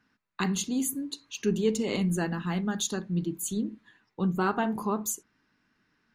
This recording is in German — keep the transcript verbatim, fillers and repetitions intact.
Anschließend studierte er in seiner Heimatstadt Medizin und war beim Corps